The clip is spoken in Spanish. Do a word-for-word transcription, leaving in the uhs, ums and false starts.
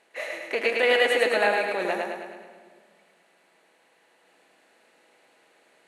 Que estoy agradecida con la agrícola.